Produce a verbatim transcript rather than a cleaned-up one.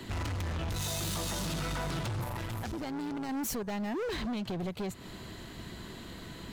අපි දැන් එහෙමනම් සූදානම් මේ කෙවිල කේස්